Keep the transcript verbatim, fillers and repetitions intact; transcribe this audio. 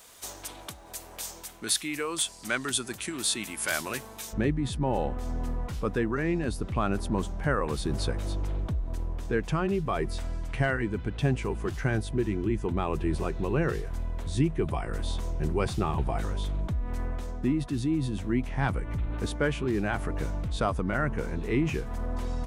Mosquitoes, members of the Cuicidae family, may be small, but they reign as the planet's most perilous insects. Their tiny bites carry the potential for transmitting lethal maladies like malaria, Zika virus, and West Nile virus. These diseases wreak havoc, especially in Africa, South America, and Asia,